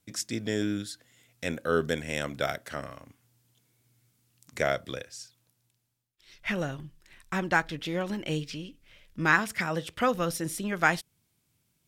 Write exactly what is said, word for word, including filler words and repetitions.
sixty news and urban ham dot com. God bless. Hello, I'm Doctor Geraldine Agee, Miles College Provost and Senior Vice